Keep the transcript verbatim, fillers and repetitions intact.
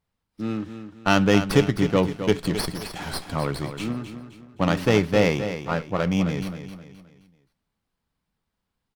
Mm-hmm. And they and typically, they typically go fifty or sixty thousand dollars each. Mm-hmm. When I say they, I, what I mean is